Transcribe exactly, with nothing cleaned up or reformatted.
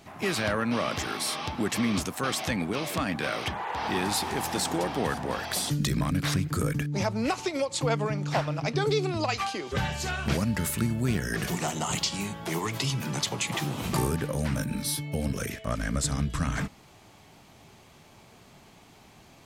is Aaron Rodgers, which means the first thing we'll find out is if the scoreboard works. Demonically good. We have nothing whatsoever in common. I don't even like you. Wonderfully weird. Would I lie to you? You're a demon. That's what you do. Good Omens. Only on Amazon Prime.